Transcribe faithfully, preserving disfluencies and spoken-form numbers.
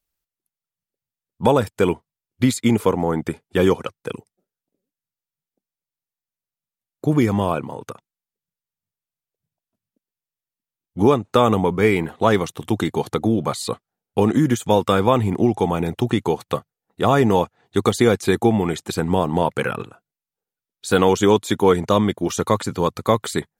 Valehtelu, disinformointi ja johdattelu. Kuvia maailmalta. Guantanamo Bayn laivastotukikohta Kuubassa on Yhdysvaltain vanhin ulkomainen tukikohta ja ainoa, joka sijaitsee kommunistisen maan maaperällä. Se nousi otsikoihin tammikuussa kaksituhattakaksi